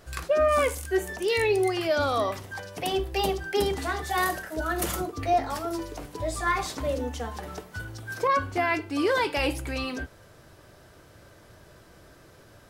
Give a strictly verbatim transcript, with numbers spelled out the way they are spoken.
Yes, the steering wheel. Beep, beep, beep. Jack, Jack, want to get on this ice cream truck? Jack, Jack, do you like ice cream?